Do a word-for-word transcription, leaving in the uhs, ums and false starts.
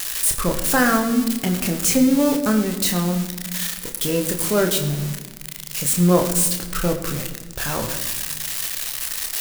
the profound and continual undertone that gave the clergyman his most appropriate power.